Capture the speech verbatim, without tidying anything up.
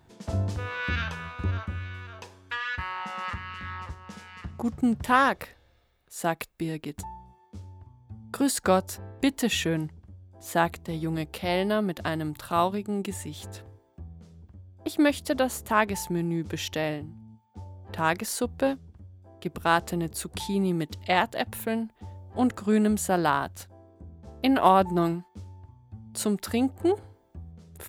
Guten Tag, sagt Birgit. Grüß Gott, bitteschön, sagt der junge Kellner mit einem traurigen Gesicht. Ich möchte das Tagesmenü bestellen. Tagessuppe, gebratene Zucchini mit Erdäpfeln und grünem Salat. In Ordnung. Zum Trinken?